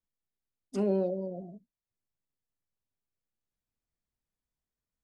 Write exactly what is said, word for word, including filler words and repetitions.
おお。